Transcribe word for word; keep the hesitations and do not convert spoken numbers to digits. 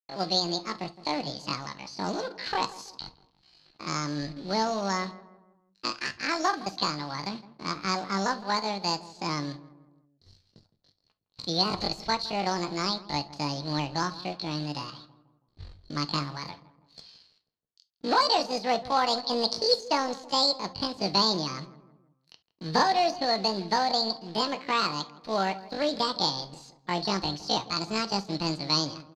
It will be in the upper thirties, however, so a little crisp. Um, we'll, uh, I, I love this kind of weather. I, I, I love weather that's, um, you gotta put a sweatshirt on at night, but uh, you can wear a golf shirt during the day. My kind of weather. Reuters is reporting in the Keystone State of Pennsylvania, voters who have been voting Democratic for three decades are jumping ship. And it's not just in Pennsylvania.